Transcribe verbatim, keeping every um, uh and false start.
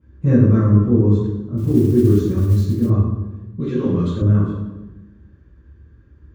Here the Baron paused and pulled vigorously on his cigar, which had almost gone out.